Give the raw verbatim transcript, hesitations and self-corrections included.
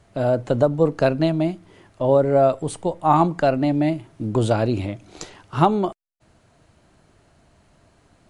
तदब्बुर करने में और उसको आम करने में गुजारी है। हम